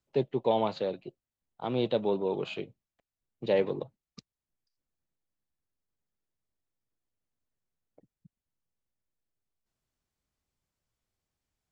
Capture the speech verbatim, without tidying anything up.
তো একটু কম আছে আর কি, আমি এটা বলবো অবশ্যই, যাই বলো।